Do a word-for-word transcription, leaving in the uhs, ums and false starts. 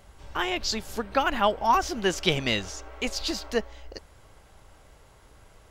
I actually forgot how awesome this game is. It's just... Uh,